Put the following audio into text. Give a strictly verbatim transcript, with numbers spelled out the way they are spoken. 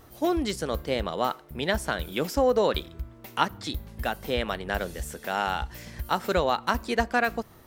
本日のテーマは皆さん予想通り秋がテーマになるんですが、アフロは秋だからこそ